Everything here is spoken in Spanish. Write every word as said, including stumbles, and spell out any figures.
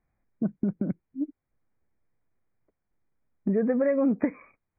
Yo te pregunté.